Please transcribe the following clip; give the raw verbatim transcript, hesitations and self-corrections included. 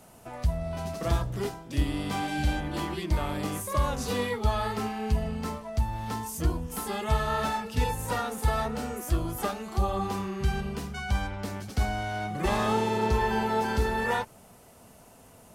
ประพฤติดีมีวินัยสอนชีวันสุขสรานคิดสร้างสรรค์สู่สังคมเรา